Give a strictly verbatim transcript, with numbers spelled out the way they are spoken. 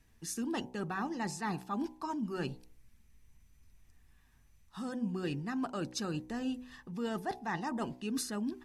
Sứ mệnh tờ báo là giải phóng con người. Hơn mười năm ở trời Tây, vừa vất vả lao động kiếm sống,